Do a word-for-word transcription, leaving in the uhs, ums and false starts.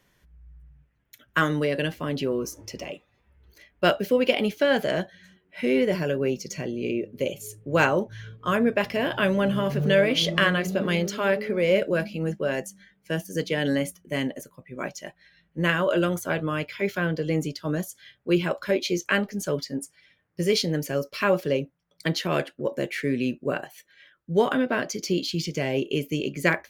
And we are going to find yours today. But before we get any further, who the hell are we to tell you this? Well, I'm Rebecca. I'm one half of Nourish, and I've spent my entire career working with words, first as a journalist, then as a copywriter. Now, alongside my co-founder, Lindsay Thomas, we help coaches and consultants position themselves powerfully and charge what they're truly worth. What I'm about to teach you today is the exact